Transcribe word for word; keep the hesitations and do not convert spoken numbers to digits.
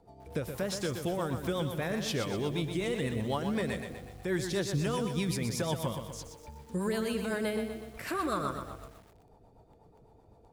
The Festive Foreign Film Fan Show will begin in one minute. There's just no using cell phones. Really, Vernon? Come on.